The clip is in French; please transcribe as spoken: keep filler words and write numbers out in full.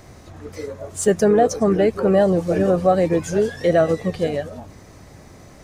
Cet homme-là tremblait qu'Omer ne voulût revoir Élodie et la reconquérir.